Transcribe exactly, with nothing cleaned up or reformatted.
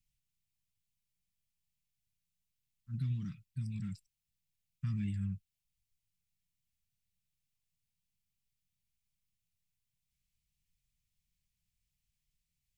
Gomorrah Gomorrah. हाँ भाई हाँ।